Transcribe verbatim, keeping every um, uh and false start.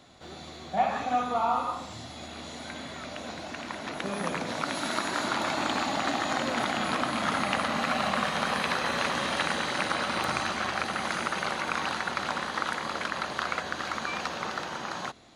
Passing up routes.